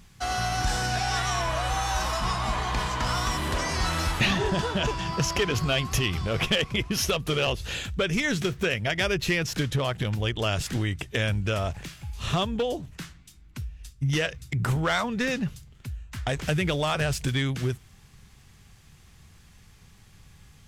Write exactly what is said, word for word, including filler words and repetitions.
This kid is nineteen, okay? He's something else. But here's the thing. I got a chance to talk to him late last week, and uh, humble, yet grounded. I, I think a lot has to do with